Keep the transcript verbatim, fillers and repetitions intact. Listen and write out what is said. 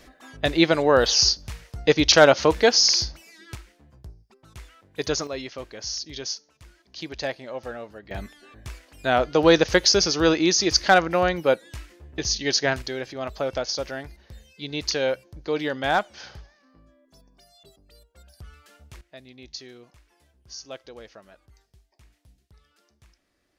And even worse, if you try to focus, it doesn't let you focus. You just keep attacking over and over again. Now, the way to fix this is really easy. It's kind of annoying, but it's you're just gonna have to do it if you want to play without stuttering. You need to go to your map, and you need to select away from it.